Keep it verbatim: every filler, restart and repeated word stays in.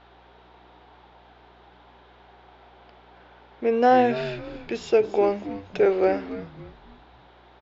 минаев бесогон тв.